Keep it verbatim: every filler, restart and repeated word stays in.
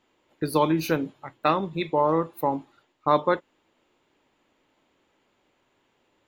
Dissolution, a term he borrowed from Herbert